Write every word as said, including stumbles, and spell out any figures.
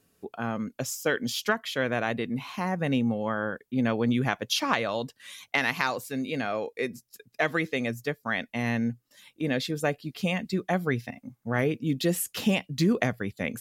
um, a certain structure that I didn't have anymore. You know, when you have a child and a house and, you know, it's everything is different. And, you know, she was like, you can't do everything, right? You just can't do everything.